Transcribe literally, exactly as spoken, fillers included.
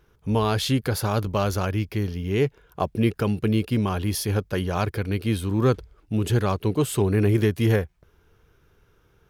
معاشی کساد بازاری کے لیے اپنی کمپنی کی مالی صحت تیار کرنے کی ضرورت مجھے راتوں کو سونے نہیں دیتی ہے۔